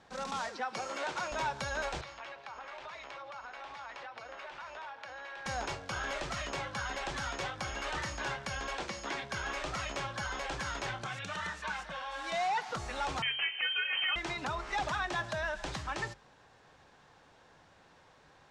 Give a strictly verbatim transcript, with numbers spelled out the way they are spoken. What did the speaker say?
माझ्या भरलं अंगात माझ्या भरलं अंगात ये सुटला मी नव्हत्या भानात आणि